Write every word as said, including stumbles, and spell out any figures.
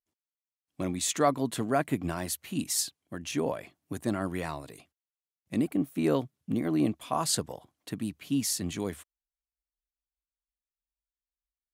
when we struggle to recognize peace or joy within our reality, and it can feel nearly impossible to be peace and joyful.